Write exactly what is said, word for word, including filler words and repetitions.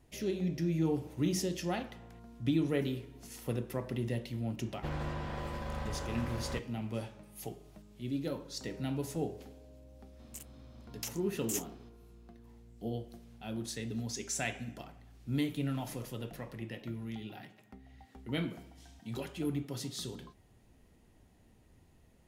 Make sure you do your research right. Be ready for the property that you want to buy. Let's get into step number four. Here we go. Step number four. The crucial one, or I would say the most exciting part, making an offer for the property that you really like. Remember, you got your deposit sorted.